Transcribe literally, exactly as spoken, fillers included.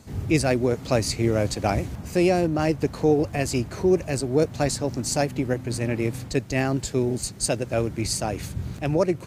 is a workplace hero today. Theo made the call as he could as a workplace health and safety representative to down tools so that they would be safe. And what did